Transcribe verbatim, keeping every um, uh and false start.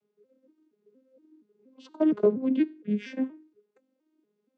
Сколько будет пищи?